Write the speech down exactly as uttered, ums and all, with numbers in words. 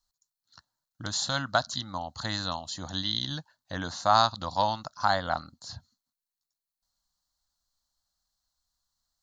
Le seul bâtiment présent sur l'île est le phare de Round Island.